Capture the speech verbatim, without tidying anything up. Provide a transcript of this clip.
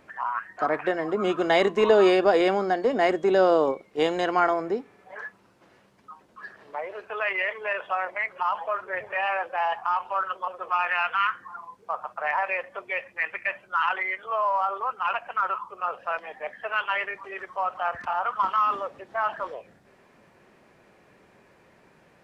కరెక్టేనండి. మీకు నైరుతిలో ఏ ఏముందండి? నైరుతిలో ఏం నిర్మాణం ఉంది? నైరుతిలో ఏం లేదు స్వామి. కాంపౌండ్ పెట్టే కాంపౌండ్ ముందు బాగాన ఒక ప్రహరీ ఎత్తుకేసిన ఎందుకంటే నాలుగు ఇళ్ళు వాళ్ళు నడక నడుస్తున్నారు స్వామి. దక్షిణ నైరుతి తీరిపోతారు మన వాళ్ళు సిద్ధాంతలు.